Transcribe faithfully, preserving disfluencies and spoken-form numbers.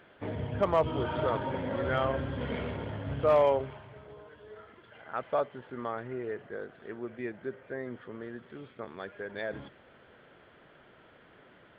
come up with something, you know. So I thought this in my head that it would be a good thing for me to do something like that. And add